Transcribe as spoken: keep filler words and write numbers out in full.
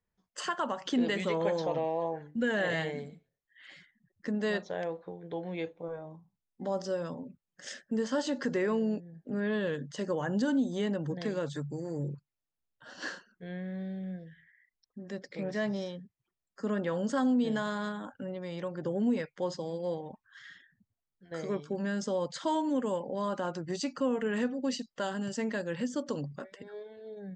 차가 그 막힌 데서. 뮤지컬처럼. 예, 네. 예. 근데 맞아요. 그거 너무 예뻐요. 맞아요. 근데 사실 그 음, 내용을 제가 완전히 이해는 못 네. 해가지고. 음, 근데 그럴 수 굉장히 있어요. 그런 네. 영상미나 아니면 이런 게 너무 예뻐서 그걸 네. 보면서 처음으로 와, 나도 뮤지컬을 해보고 싶다 하는 생각을 했었던 것 같아요. 음,